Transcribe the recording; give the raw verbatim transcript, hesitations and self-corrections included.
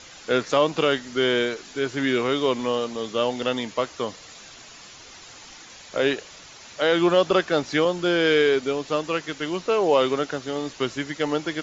El soundtrack de, de ese videojuego no, nos da un gran impacto. ¿Hay, ¿hay alguna otra canción de, de un soundtrack que te gusta o alguna canción específicamente que